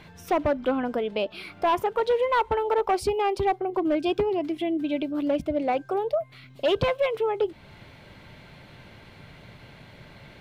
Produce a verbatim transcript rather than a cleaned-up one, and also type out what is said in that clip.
शपथ ग्रहण करेंगे। तो आशा कर फ्रेंड आपंकर क्वेश्चन आंसर आपको मिल जाइए। जदि फ्रेंड वीडियो भल लगे तेज लाइक करूँ। यही टाइप इनफॉर्मेटिव